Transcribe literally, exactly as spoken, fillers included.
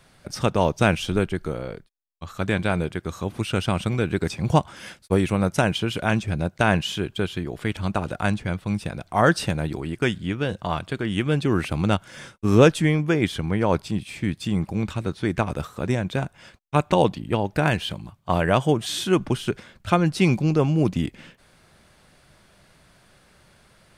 测到暂时的这个核电站的这个核辐射上升的这个情况，所以说呢暂时是安全的，但是这是有非常大的安全风险的。而且呢有一个疑问啊，这个疑问就是什么呢？俄军为什么要继续进攻它的最大的核电站？它到底要干什么啊？然后是不是他们进攻的目的